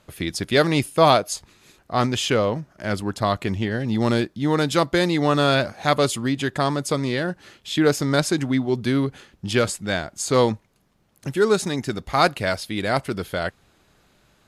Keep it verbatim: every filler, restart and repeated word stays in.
feed. So if you have any thoughts on the show as we're talking here, and you want to you want to jump in, you want to have us read your comments on the air, shoot us a message. We will do just that. So if you're listening to the podcast feed after the fact,